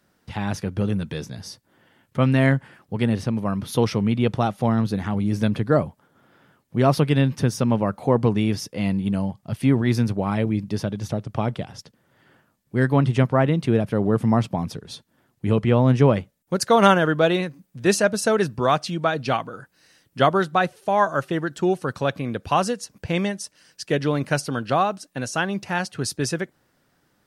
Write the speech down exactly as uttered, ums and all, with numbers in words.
task of building the business. From there, we'll get into some of our social media platforms and how we use them to grow. We also get into some of our core beliefs and, you know, a few reasons why we decided to start the podcast. We're going to jump right into it after a word from our sponsors. We hope you all enjoy. What's going on, everybody? This episode is brought to you by Jobber. Jobber is by far our favorite tool for collecting deposits, payments, scheduling customer jobs, and assigning tasks to a specific